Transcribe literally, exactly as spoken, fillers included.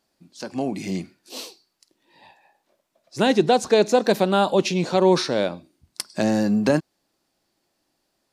Знаете, датская церковь, она очень хорошая.